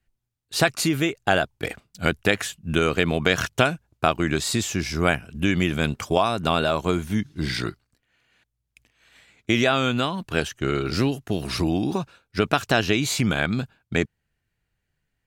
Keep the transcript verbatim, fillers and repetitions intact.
S'activer à la paix, un texte de Raymond Bertin, paru le six juin deux mille vingt-trois dans la revue Jeux. Il y a un an, presque jour pour jour, je partageais ici même mes